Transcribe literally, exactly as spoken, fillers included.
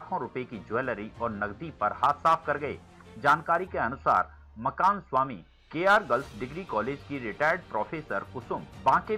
लाखों रुपए की ज्वेलरी और नकदी पर हाथ साफ कर गए। जानकारी के अनुसार मकान स्वामी के आर गर्ल्स डिग्री कॉलेज की रिटायर्ड प्रोफेसर कुसुम बांके